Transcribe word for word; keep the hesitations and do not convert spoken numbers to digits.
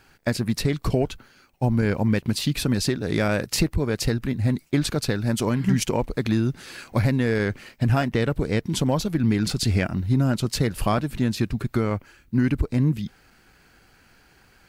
Altså, vi talte kort om, øh, om matematik, som jeg selv er. Jeg er tæt på at være talblind. Han elsker tal. Hans øjne lyste op af glæde. Og han, øh, han har en datter på atten, som også vil melde sig til hæren. Hende har han så talt fra det, fordi han siger, at du kan gøre nytte på anden vis.